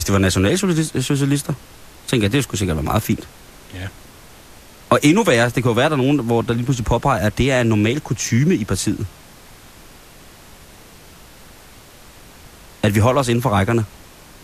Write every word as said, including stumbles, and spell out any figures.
Hvis det var nationalsocialister, tænker jeg, det skulle sikkert være meget fint. Ja. Og endnu værre, det kan jo være, der er nogen, hvor der lige pludselig påpeger, at det er en normal kutyme i partiet. At vi holder os inden for rækkerne.